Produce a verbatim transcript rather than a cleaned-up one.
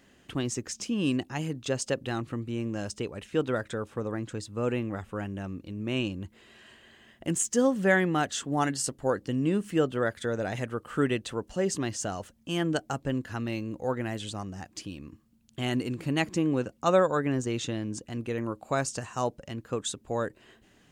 twenty sixteen, I had just stepped down from being the statewide field director for the ranked choice voting referendum in Maine, and still very much wanted to support the new field director that I had recruited to replace myself and the up-and-coming organizers on that team. And in connecting with other organizations and getting requests to help and coach support,